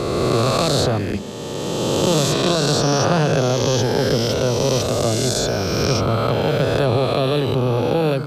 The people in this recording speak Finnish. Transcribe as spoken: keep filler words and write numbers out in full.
itseämme. Tilanteessa myös vähätellään toisen kokemusta ja korostetaan itseään. Jos vaikka opettaja huokaa välipuolella